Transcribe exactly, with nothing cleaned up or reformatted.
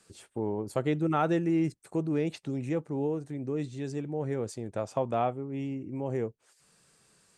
Tipo, só que aí do nada ele ficou doente de um dia pro outro, em dois dias ele morreu, assim, ele tava saudável e, e morreu.